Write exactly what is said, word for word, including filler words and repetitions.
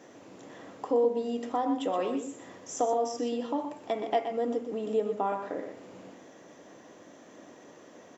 Koh Bee Tuan Joyce, Saw Swee Hock and Edmund William Barker.